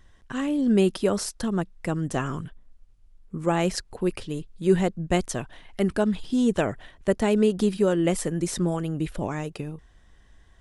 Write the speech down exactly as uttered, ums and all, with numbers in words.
I'll make your stomach come down. Rise quickly, you had better, and come hither, that I may give you a lesson this morning before I go.